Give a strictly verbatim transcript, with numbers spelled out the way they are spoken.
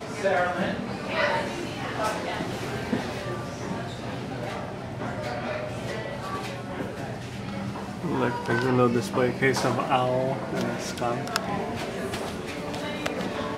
Sarah Lynn. Like the little display case of owl and a skunk.